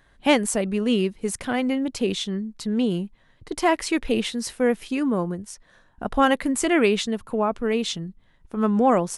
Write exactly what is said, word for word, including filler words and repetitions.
Hence, I believe, his kind invitation to me to tax your patience for a few moments upon a consideration of cooperation from a moral